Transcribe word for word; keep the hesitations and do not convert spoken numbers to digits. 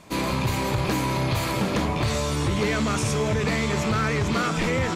Yeah, my sword, it ain't as mighty as my pen.